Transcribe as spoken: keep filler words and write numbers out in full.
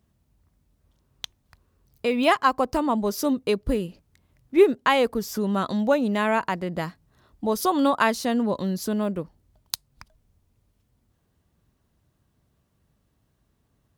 Ewia akɔtama bosom epue. Wim ayɛ kusuu ma mbɔ nyinara adeda. Bosom no ahyɛn wɔ nsu no do.